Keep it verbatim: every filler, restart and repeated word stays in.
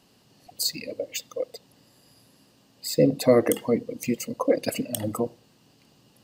Let's see, I've actually got the same target point but viewed from quite a different angle.